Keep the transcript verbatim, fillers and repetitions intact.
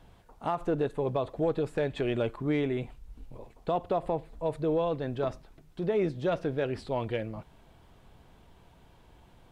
After that, for about quarter century, like really, well, top top of, of the world, and just today is just a very strong grandmaster.